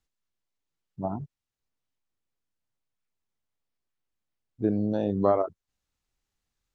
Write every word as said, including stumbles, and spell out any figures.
हाँ, दिन में एक बार